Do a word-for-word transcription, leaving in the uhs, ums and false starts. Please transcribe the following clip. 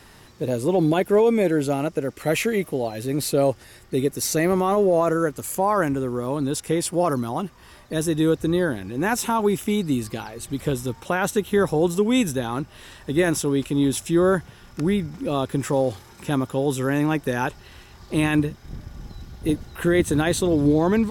that has little micro emitters on it that are pressure equalizing, so they get the same amount of water at the far end of the row, in this case watermelon, as they do at the near end. And that's how we feed these guys, because the plastic here holds the weeds down, again, so we can use fewer weed uh, control chemicals or anything like that, and it creates a nice little warm environment